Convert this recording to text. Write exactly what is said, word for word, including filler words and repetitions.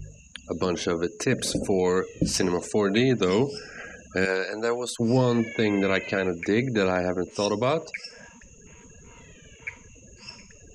a bunch of uh, tips for Cinema four D though, uh, and there was one thing that I kind of dig that I haven't thought about.